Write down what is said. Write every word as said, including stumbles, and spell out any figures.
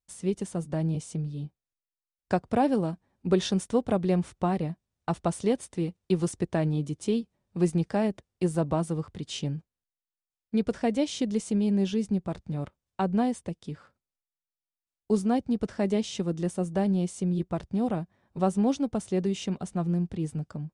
в свете создания семьи. Как правило, большинство проблем в паре, а впоследствии и в воспитании детей, возникает из-за базовых причин. Неподходящий для семейной жизни партнер – одна из таких. Узнать неподходящего для создания семьи партнера возможно по следующим основным признакам.